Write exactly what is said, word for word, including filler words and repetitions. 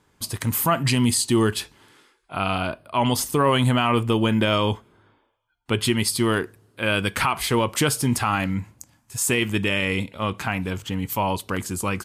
to confront Jimmy Stewart, uh, almost throwing him out of the window. But Jimmy Stewart, uh, the cops show up just in time to save the day. Oh, kind of. Jimmy falls, breaks his legs.